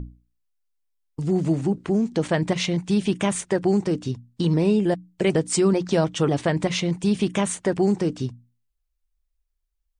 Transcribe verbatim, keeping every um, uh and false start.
w w w punto fantascientificast punto it, email, redazione chiocciola fantascientificast punto it.